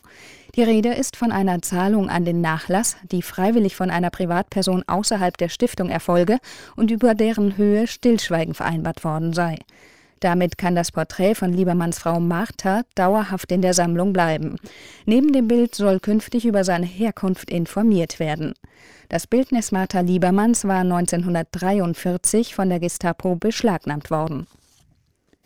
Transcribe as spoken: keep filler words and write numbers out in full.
Die Rede ist von einer Zahlung an den Nachlass, die freiwillig von einer Privatperson außerhalb der Stiftung erfolge und über deren Höhe Stillschweigen vereinbart worden sei. Damit kann das Porträt von Liebermanns Frau Martha dauerhaft in der Sammlung bleiben. Neben dem Bild soll künftig über seine Herkunft informiert werden. Das Bildnis Martha Liebermanns war neunzehnhundertdreiundvierzig von der Gestapo beschlagnahmt worden.